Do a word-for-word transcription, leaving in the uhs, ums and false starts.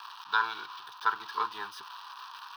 ده التارجت اودينس